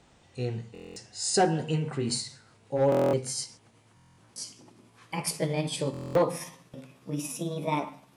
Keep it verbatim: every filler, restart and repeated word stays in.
in its sudden increase or its exponential growth. We see that